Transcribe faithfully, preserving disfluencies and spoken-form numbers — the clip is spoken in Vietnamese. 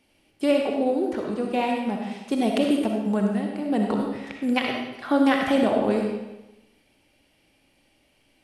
Chứ em cũng muốn thử yoga nhưng mà trên này cái đi tập một mình á, cái mình cũng ngại, hơi ngại thay đổi.